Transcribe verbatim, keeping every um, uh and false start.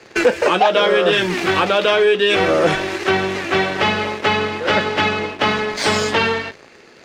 Another rhythm, another rhythm.